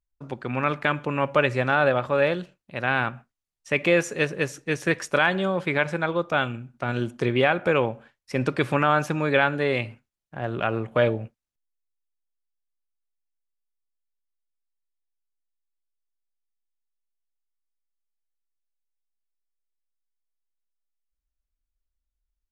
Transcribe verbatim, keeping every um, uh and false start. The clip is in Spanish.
Pokémon al campo no aparecía nada debajo de él. Era, sé que es, es, es, es extraño fijarse en algo tan, tan trivial, pero siento que fue un avance muy grande al, al juego.